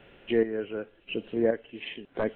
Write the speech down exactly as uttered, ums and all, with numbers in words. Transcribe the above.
dzieje, że, że tu jakiś taki